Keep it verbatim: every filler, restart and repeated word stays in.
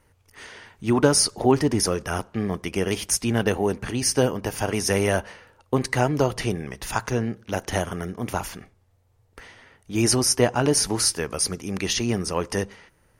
Judas holte die Soldaten und die Gerichtsdiener der Hohenpriester und der Pharisäer und kam dorthin mit Fackeln, Laternen und Waffen. Jesus, der alles wusste, was mit ihm geschehen sollte,